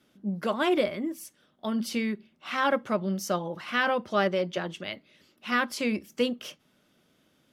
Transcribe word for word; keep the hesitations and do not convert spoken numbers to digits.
guidance onto how to problem solve, how to apply their judgment, how to think